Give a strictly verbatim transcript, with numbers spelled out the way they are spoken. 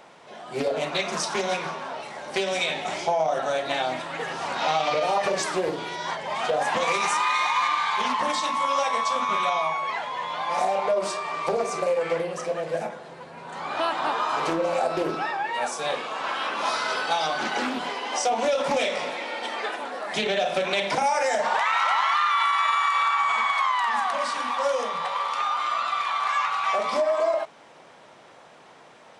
Yeah, and Nick is feeling feeling it hard right now. Um, but I'll push through. But he's he's pushing through like a trooper, y'all. I have no voice later, but it's gonna happen. I do what I gotta do. That's it. Um, so real quick, give it up for Nick Carter. He's pushing through. And give it up.